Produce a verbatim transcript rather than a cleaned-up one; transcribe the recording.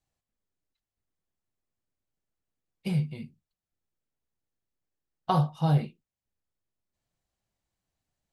ええ、ええ。あ、はい。